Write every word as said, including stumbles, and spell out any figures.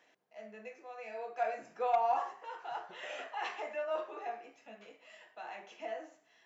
and the next morning I woke up it's gone I don't know who have eaten it but I guess